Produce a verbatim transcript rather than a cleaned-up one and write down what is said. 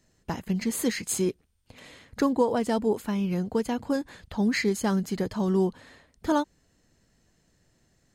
百分之四十七。中国外交部发言人郭家坤同时向记者透露，特朗